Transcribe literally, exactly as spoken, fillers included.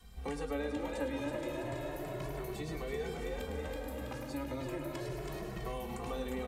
Vamos a perder mucha vida, muchísima vida. Si no conocen. Oh, madre mía.